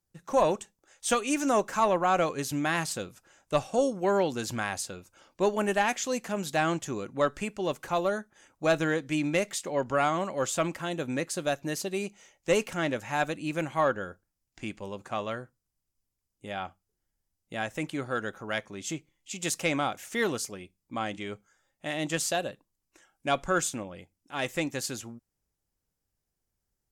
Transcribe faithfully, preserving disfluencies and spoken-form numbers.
Quote, "So even though Colorado is massive, the whole world is massive, but when it actually comes down to it, where people of color, whether it be mixed or brown or some kind of mix of ethnicity, they kind of have it even harder. People of color." Yeah. Yeah, I think you heard her correctly. She she just came out fearlessly, mind you, and just said it. Now, personally, I think this is